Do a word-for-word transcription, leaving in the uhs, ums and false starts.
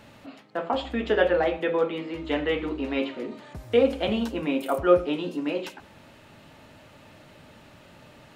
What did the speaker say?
The first feature that I liked about is the generative image fill. Take any image, upload any image